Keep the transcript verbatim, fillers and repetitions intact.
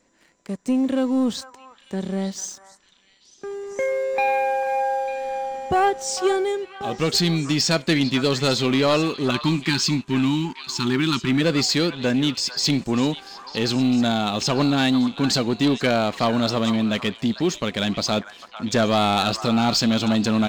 que tinc regust de res. El pròxim dissabte vint-i-dos de juliol, la Conca cinc punt u celebra la primera edició de Nits cinc punt u. És un, uh, el segon any consecutiu que fa un esdeveniment d'aquest tipus, perquè l'any passat ja va estrenar-se més o menys en una